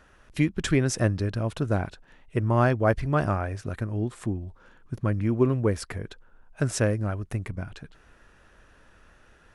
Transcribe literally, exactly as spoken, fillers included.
Feud between us ended, after that, in my wiping my eyes like an old fool with my new woolen waistcoat and saying I would think about it.